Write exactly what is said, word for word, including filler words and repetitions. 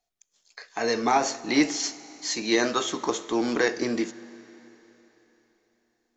Además, Liszt, siguiendo su costumbre indiferente,